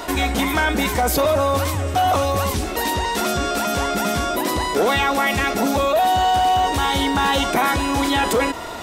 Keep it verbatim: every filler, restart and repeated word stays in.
Kimambi kasoro. Oh. Oya wana kuo. Mai mai kangunya twen.